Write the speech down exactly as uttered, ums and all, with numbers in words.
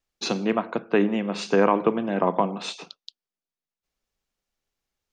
See on nimekate inimeste eraldumine erakonnast.